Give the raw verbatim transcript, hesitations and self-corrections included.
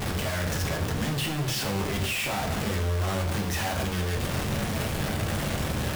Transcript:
The character's got dementia, so it's shot. There are a lot of things happening in it.